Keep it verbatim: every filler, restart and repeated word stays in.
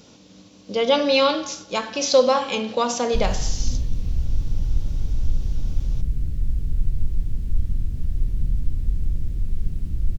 Jajangmyeon, Yaki Soba and Quesadillas.